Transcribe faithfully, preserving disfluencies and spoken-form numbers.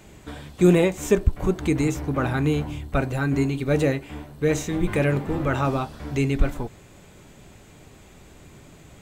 कि उन्हें सिर्फ खुद के देश को बढ़ाने पर ध्यान देने की बजाय वैश्वीकरण को बढ़ावा देने पर फोकस